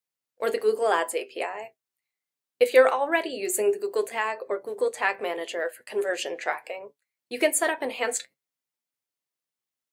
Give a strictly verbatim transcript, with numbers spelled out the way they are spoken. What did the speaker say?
or the Google Ads A P I. If you're already using the Google Tag or Google Tag Manager for conversion tracking, you can set up enhanced